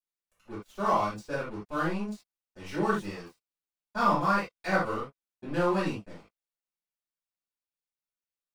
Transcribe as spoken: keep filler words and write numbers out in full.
with straw instead of with brains, as yours is, how am I ever to know anything?